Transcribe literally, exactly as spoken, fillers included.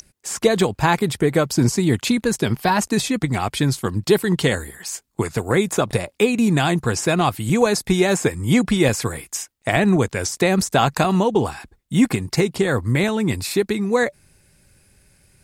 Schedule package pickups and see your cheapest and fastest shipping options from different carriers, with rates up to eighty-nine percent off U S P S and U P S rates. And with the Stamps dot com mobile app, you can take care of mailing and shipping where